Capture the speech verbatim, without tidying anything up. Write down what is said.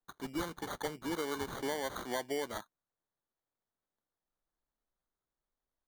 Студенты скандировали слово «свобода».